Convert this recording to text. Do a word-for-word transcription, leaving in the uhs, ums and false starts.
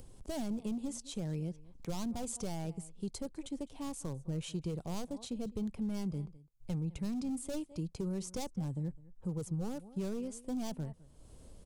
Then, in his chariot, drawn by stags, he took her to the castle, where she did all that she had been commanded, and returned in safety to her stepmother, who was more furious than ever.